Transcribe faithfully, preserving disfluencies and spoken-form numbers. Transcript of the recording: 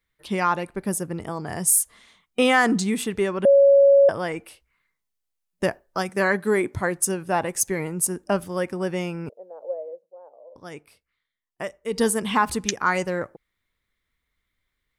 chaotic because of an illness, and you should be able to like there like there are great parts of that experience of like living in that way as well. Like it doesn't have to be either.